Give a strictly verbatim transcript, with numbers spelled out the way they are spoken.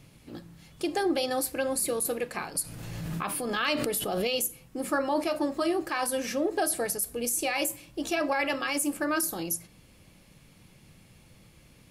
que também não se pronunciou sobre o caso. A FUNAI, por sua vez, informou que acompanha o caso junto às forças policiais e que aguarda mais informações,